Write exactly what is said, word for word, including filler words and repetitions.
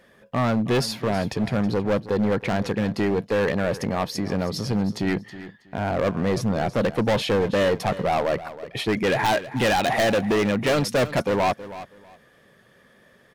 on this front in terms of what the New York Giants are going to do with their interesting offseason. I was listening to uh, Robert Mason, the Athletic Football Show today, talk about like should they get a, get out ahead of the you know Jones stuff, cut their loss.